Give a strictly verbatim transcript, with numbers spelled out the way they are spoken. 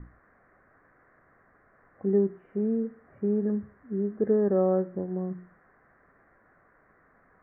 включи фильм игры разума